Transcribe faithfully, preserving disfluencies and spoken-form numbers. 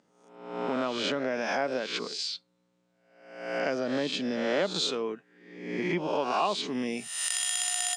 When I was younger, I didn't have that choice. As I mentioned in the episode, the people who hold the house for me